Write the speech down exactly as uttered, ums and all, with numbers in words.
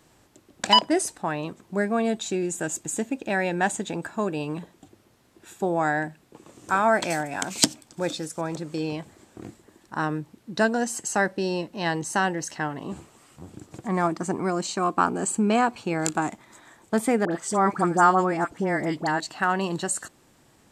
At this point, we're going to choose the specific area message encoding for our area, which is going to be um, Douglas, Sarpy, and Saunders County. I know it doesn't really show up on this map here, but let's say that a storm comes all the way up here in Dodge County and just